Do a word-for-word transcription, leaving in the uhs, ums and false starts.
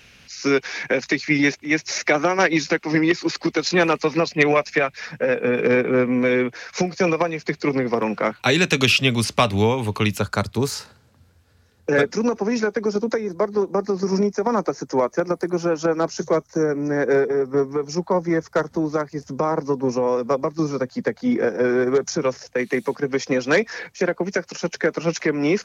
w tej chwili jest, jest wskazana i, że tak powiem, jest uskuteczniana, co znacznie ułatwia e, e, e, funkcjonowanie w tych trudnych warunkach. A ile tego śniegu spadło w okolicach Kartus? E, trudno powiedzieć, dlatego że tutaj jest bardzo, bardzo zróżnicowana ta sytuacja, dlatego że, że na przykład e, w, w Żukowie, w Kartuzach jest bardzo dużo, bardzo duży taki, taki e, przyrost tej, tej pokrywy śnieżnej. W Sierakowicach troszeczkę, troszeczkę mniej.